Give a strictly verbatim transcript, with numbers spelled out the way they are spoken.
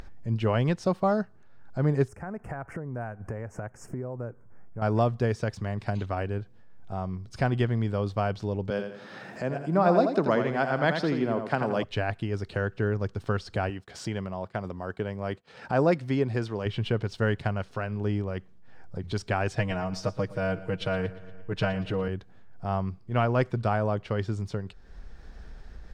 enjoying it so far. I mean, it's kind of capturing that Deus Ex feel that, you know, I love Deus Ex Mankind Divided. Um, it's kind of giving me those vibes a little bit. And, you know, I like the writing. I, I'm actually, you know, kind of like Jackie as a character, like the first guy you've seen him in all kind of the marketing. Like, I like V and his relationship. It's very kind of friendly, like, like just guys hanging out and stuff like that, which I, which I enjoyed. Um, you know, I like the dialogue choices in certain